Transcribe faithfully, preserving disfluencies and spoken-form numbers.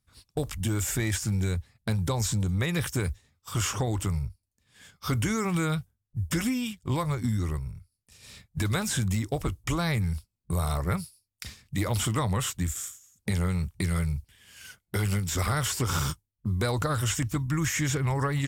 op de feestende en dansende menigte geschoten. Gedurende drie lange uren. De mensen die op het plein waren, die Amsterdammers, die in hun, in hun, in hun haastig bij elkaar gestikte blouses en oranje